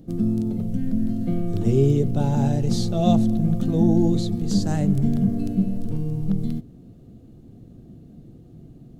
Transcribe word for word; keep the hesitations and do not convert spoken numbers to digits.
Lay your body soft and close beside me.